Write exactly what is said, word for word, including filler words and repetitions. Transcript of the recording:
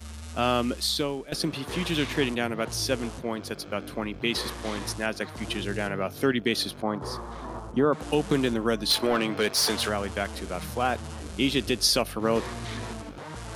Um, so S and P futures are trading down about seven points. That's about twenty basis points. NASDAQ futures are down about thirty basis points. Europe opened in the red this morning, but it's since rallied back to about flat. Asia did suffer relatively.